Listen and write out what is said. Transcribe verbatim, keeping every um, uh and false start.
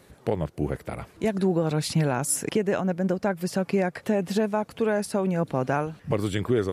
Ponad pół hektara. Jak długo rośnie las? Kiedy one będą tak wysokie jak te drzewa, które są nieopodal? Bardzo dziękuję za